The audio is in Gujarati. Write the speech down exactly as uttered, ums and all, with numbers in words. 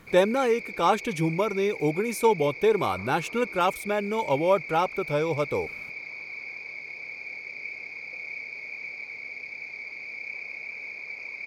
તેમના એક કાષ્ઠઝુમ્મરને ઓગણીસસો બોત્તેરમાં નેશનલ ક્રાફ્ટ્સમેનનો એવોર્ડ પ્રાપ્ત થયો હતો.